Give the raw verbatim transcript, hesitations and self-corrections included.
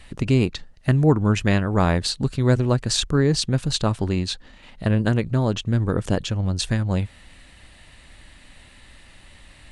at the gate, and Mortimer's man arrives, looking rather like a spurious Mephistopheles and an unacknowledged member of that gentleman's family.